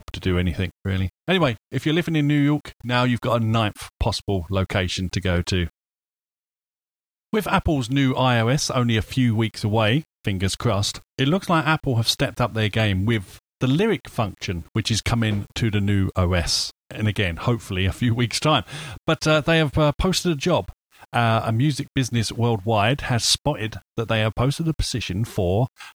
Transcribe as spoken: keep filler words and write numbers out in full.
to do anything, really. Anyway, if you're living in New York, now you've got a ninth possible location to go to. With Apple's new iOS only a few weeks away, fingers crossed, it looks like Apple have stepped up their game with the lyric function, which is coming to the new O S. And again, hopefully a few weeks' time. But uh, they have uh, posted a job. Uh, a music business worldwide has spotted that they have posted a position for